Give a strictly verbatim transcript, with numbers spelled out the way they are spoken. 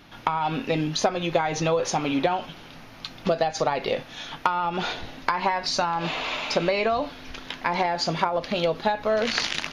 Um, and some of you guys know it, some of you don't, but that's what I do. Um, I have some tomato, I have some jalapeno peppers,